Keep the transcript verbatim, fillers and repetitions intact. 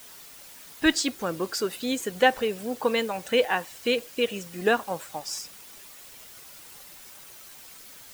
Petit point box-office, d'après vous, combien d'entrées a fait Ferris Bueller en France?